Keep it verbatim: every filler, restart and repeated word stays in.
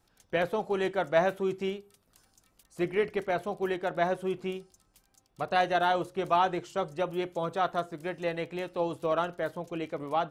पैसों को लेकर बहस हुई थी, सिगरेट के पैसों को लेकर बहस हुई थी। बताया जा रहा है उसके बाद एक शख्स जब ये पहुंचा था सिगरेट लेने के लिए तो उस दौरान पैसों को लेकर विवाद